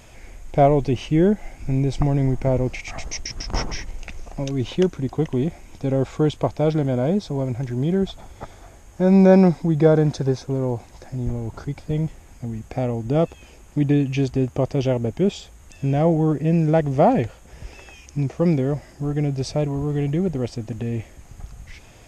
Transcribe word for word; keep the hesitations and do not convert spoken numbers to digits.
paddle to here, and this morning we paddled all the way here pretty quickly. Did our first Partage La Melaise, eleven hundred meters, and then we got into this little tiny little creek thing, and we paddled up. We did just did Partage Herbe à Puce, and now we're in Lac Vert, and from there we're going to decide what we're going to do with the rest of the day.